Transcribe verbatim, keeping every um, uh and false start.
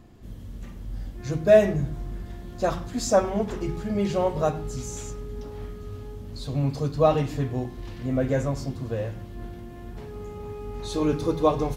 Je peine, car plus ça monte et plus mes jambes rapetissent. Sur mon trottoir, il fait beau, les magasins sont ouverts. Sur le trottoir d'en